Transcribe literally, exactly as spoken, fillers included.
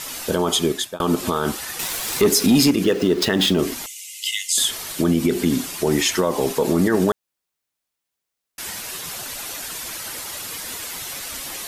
that I want you to expound upon. It's easy to get the attention of kids when you get beat or you struggle, but when you're winning,